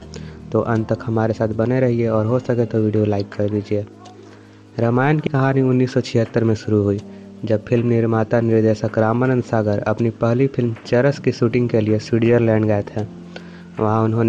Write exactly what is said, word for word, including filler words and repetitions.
तो अंत तक हमारे साथ बने रहिए और हो सके तो वीडियो लाइक कर दीजिए। रामायण की कहानी उन्नीस सौ छिहत्तर में शुरू हुई, जब फिल्म निर्माता निर्देशक रामानंद सागर अपनी पहली फिल्म चरस की शूटिंग के लिए स्विट्जरलैंड गए थे। वहाँ उन्होंने